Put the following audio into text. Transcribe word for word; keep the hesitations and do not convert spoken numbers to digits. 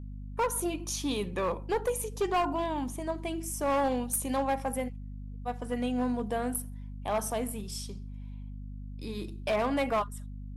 Qual sentido? Não tem sentido algum. Se não tem som, se não vai fazer, não vai fazer nenhuma mudança, ela só existe. E é um negócio